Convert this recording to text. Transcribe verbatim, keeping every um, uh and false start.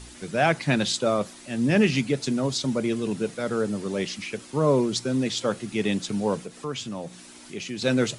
that kind of stuff. And then as you get to know somebody a little bit better and the relationship grows, then they start to get into more of the personal issues. And there's